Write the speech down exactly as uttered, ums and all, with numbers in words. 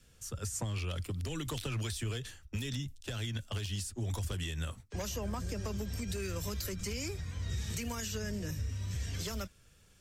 Saint-Jacques. Dans le cortège bressurais, Nelly, Karine, Régis ou encore Fabienne. Moi, je remarque qu'il n'y a pas beaucoup de retraités. Des moins jeunes, il y en a